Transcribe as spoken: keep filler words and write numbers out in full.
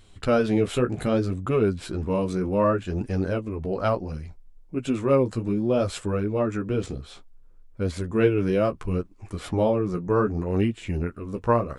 advertising of certain kinds of goods involves a large and inevitable outlay, which is relatively less for a larger business. As the greater the output, the smaller the burden on each unit of the product.